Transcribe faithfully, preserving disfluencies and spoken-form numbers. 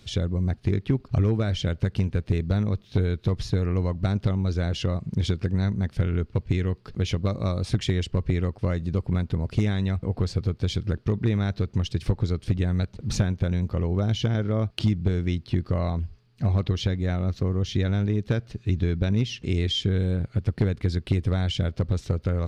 vásárban megtiltjuk. A lóvásár tekintetében ott többször a lovak bántalmazása, esetleg nem megfelelő papírok, vagy a, a szükséges papírok, vagy dokumentumok hiánya okozhatott esetleg problémát. Ott most egy fokozott figyelmet szentelünk a lóvásárra, kibővítjük a a hatósági állatorvosi jelenlétet időben is, és hát a következő két vásár tapasztalata